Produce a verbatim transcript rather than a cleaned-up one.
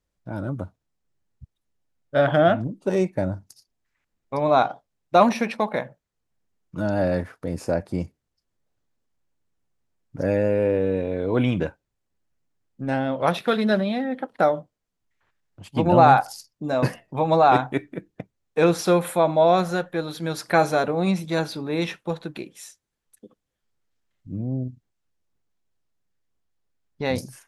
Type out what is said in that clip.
Caramba, Aham. não sei, cara. Vamos lá. Dá um chute qualquer. Ah, é, deixa eu pensar aqui. É... Olinda. Não, eu acho que Olinda nem é capital. Acho que Vamos não, né? lá. Não, vamos lá. Eu sou famosa pelos meus casarões de azulejo português. Hum, E aí?